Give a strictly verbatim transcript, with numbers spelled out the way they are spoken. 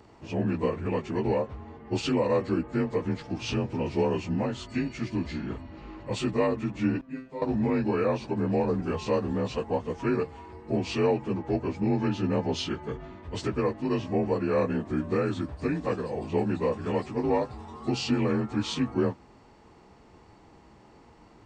A umidade relativa do ar oscilará de oitenta a vinte por cento nas horas mais quentes do dia. A cidade de Itarumã, em Goiás, comemora aniversário nesta quarta-feira, com o céu tendo poucas nuvens e névoa seca. As temperaturas vão variar entre dez e trinta graus. A umidade relativa do ar oscila entre cinquenta